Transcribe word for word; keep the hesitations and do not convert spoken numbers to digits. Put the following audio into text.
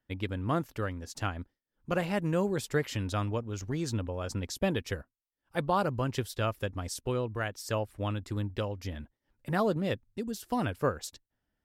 a given month during this time, but I had no restrictions on what was reasonable as an expenditure. I bought a bunch of stuff that my spoiled brat self wanted to indulge in, and I'll admit, it was fun at first.